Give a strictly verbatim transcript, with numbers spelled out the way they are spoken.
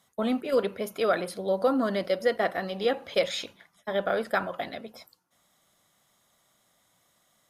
ოლიმპიური ფესტივალის ლოგო მონეტებზე დატანილია ფერში, საღებავის გამოყენებით.